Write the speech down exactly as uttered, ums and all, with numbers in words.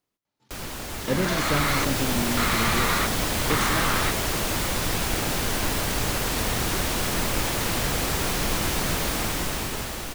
That doesn't sound like something you need to do. It's not.